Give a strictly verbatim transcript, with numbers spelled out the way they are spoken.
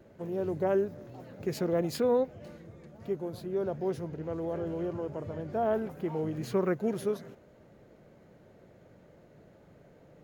Comunidad local que se organizó, que consiguió el apoyo en primer lugar del gobierno departamental, que movilizó recursos.